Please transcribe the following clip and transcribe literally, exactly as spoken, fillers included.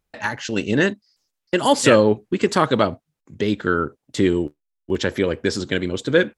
actually in it. And also, yeah. we could talk about Baker too, which I feel like this is going to be most of it.